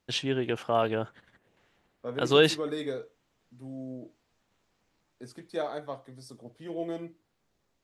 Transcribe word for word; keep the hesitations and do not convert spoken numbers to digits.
Eine schwierige Frage. Weil wenn ich Also jetzt ich, überlege, du, es gibt ja einfach gewisse Gruppierungen,